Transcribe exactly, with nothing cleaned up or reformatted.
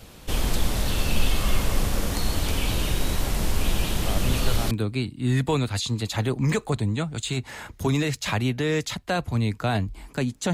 감독이 일본으로 다시 이제 자리를 옮겼거든요. 역시 본인의 자리를 찾다 보니까 그러니까